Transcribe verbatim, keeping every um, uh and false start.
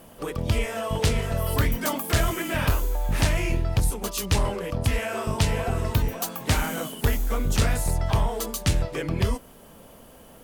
with you. Freak, don't fail me now. Hey, so what you wanna do? Got a freak, I'm dressed on them new